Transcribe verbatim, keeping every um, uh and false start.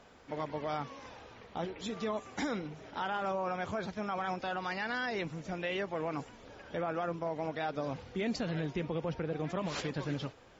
Poco a poco a, a su sitio. Ahora lo, lo mejor es hacer una buena contrarreloj mañana y en función de ello, pues bueno, evaluar un poco cómo queda todo. ¿Piensas en el tiempo que puedes perder con Fromos? ¿Piensas en eso?